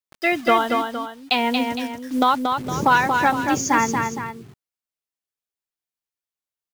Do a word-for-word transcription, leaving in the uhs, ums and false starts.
After dawn, and, and not, not far from the sun,